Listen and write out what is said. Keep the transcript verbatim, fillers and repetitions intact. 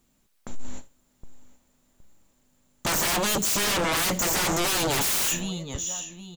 Позови Тину, это задвинешь.